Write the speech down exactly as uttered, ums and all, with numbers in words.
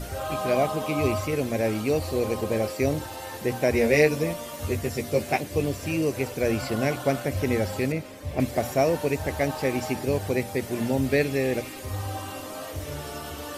el trabajo que ellos hicieron maravilloso de recuperación de esta área verde, de este sector tan conocido que es tradicional. Cuántas generaciones han pasado por esta cancha de bicicross, por este pulmón verde de la